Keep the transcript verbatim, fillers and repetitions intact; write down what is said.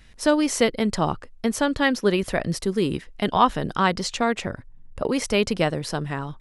So we sit and talk, and sometimes Liddy threatens to leave, and often I discharge her. But we stay together somehow.